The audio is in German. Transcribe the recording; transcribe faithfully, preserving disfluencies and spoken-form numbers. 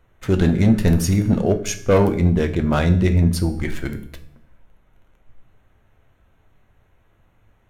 für den intensiven Obstbau in der Gemeinde hinzugefügt.